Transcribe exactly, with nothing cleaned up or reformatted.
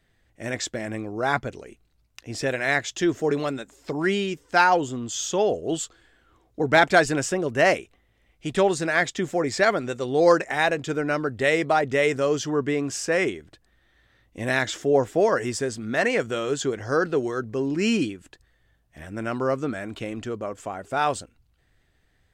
and expanding rapidly. He said in Acts two forty-one that three thousand souls were baptized in a single day. He told us in Acts two forty-seven that the Lord added to their number day by day those who were being saved. In Acts four four, he says, many of those who had heard the word believed, and the number of the men came to about five thousand.